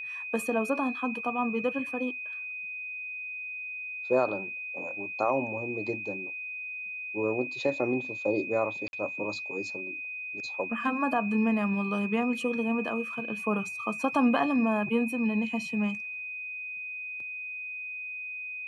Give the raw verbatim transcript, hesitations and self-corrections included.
بس لو زاد عن حده طبعا بيضر الفريق. فعلا. آه، والتعاون مهم جدا. و- وانت شايفة مين في الفريق بيعرف يخلق فرص كويسة ل- لأصحابه؟ محمد عبد المنعم والله بيعمل شغل جامد قوي في خلق الفرص، خاصة بقى لما بينزل من الناحية الشمال.